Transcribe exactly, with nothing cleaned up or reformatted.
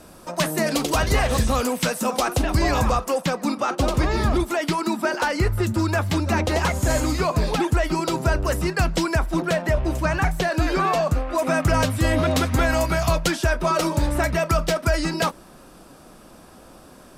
C'est nous douaniers, on nous fait sans parti. Oui, on va faire pour nous pas tout. Nous voulons une nouvelle Haïti, tout neuf pour nous gagner accès nous yo. Nous voulons une nouvelle président, tout neuf pour plaider pour faire accès nous yo. Proverbe la dit, mais non mais obligé pas nous, ça débloque le pays.